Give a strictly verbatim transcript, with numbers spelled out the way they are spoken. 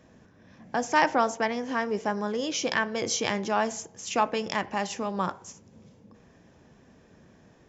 aside from spending time with family she admits she enjoys shopping at petrol marts